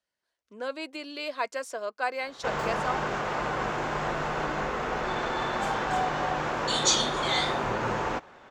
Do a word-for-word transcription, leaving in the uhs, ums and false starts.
नवी दिल्ली हाच्या सहकार्यान शक्य जावंक